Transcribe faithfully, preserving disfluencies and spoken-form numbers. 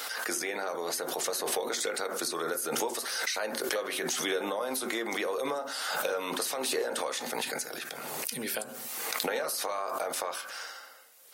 gesehen habe, was der Professor vorgestellt hat, wieso der letzte Entwurf ist, scheint, glaube ich, jetzt wieder einen neuen zu geben, wie auch immer. Ähm, das fand ich eher enttäuschend, wenn ich ganz ehrlich bin. Inwiefern? Naja, es war einfach